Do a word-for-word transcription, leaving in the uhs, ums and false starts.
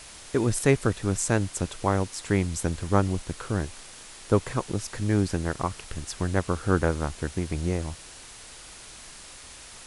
It was safer to ascend such wild streams than to run with the current, though countless canoes and their occupants were never heard of after leaving Yale.